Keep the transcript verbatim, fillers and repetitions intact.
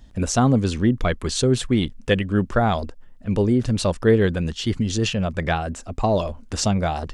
and the sound of his reed pipe was so sweet that he grew proud and believed himself greater than the chief musician of the gods, Apollo, the sun god.